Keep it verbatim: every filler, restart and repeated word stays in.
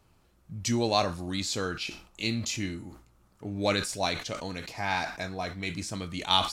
do a lot of research into what it's like to own a cat and like maybe some of the obstacles